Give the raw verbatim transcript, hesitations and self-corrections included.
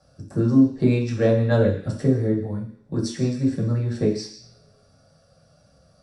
The little page read another, a fair-haired boy, with strangely familiar face.